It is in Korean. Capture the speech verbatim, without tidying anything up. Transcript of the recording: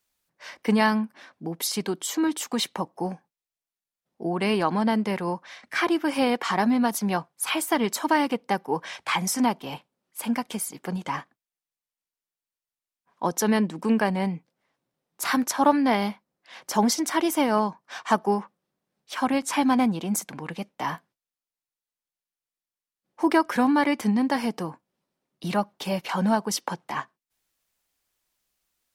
그냥 몹시도 춤을 추고 싶었고 올해 염원한 대로 카리브해의 바람을 맞으며 살사를 쳐봐야겠다고 단순하게 생각했을 뿐이다. 어쩌면 누군가는 참 철없네, 정신 차리세요 하고 혀를 찰 만한 일인지도 모르겠다. 혹여 그런 말을 듣는다 해도 이렇게 변호하고 싶었다.